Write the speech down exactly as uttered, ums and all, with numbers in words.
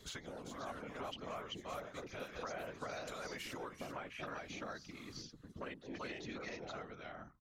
Single property dropped by because time is short. My Sharkies played two games over there.